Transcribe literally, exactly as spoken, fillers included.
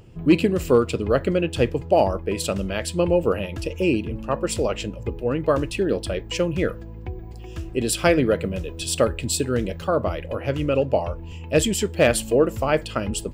We can refer to the recommended type of bar based on the maximum overhang to aid in proper selection of the boring bar material type shown here. It is highly recommended to start considering a carbide or heavy metal bar as you surpass four to five times the